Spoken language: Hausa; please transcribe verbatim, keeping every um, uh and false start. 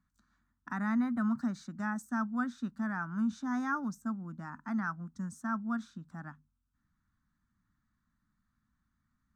A ranar da muka shiga sabuwar shekara mun sha yawo saboda ana hutun sabuwar shekara.